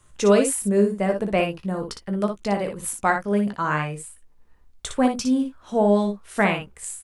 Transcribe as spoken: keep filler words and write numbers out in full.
Joyce smoothed out the banknote and looked at it with sparkling eyes. Twenty whole francs.